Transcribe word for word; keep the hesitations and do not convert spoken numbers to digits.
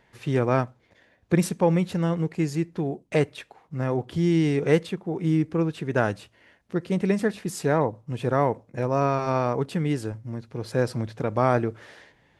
filosofia lá, principalmente na- no quesito ético, né? O que ético e produtividade. Porque a inteligência artificial, no geral, ela otimiza muito processo, muito trabalho.